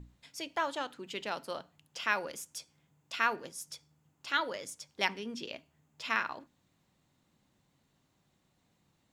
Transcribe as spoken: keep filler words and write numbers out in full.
所以道教徒就叫做 Taoist Taoist Taoist 两个音节 Tao